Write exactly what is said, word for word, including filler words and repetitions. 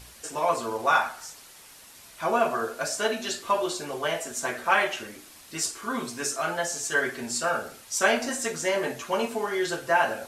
laws are relaxed. However, a study just published in the Lancet Psychiatry disproves this unnecessary concern. Scientists examined twenty-four years of data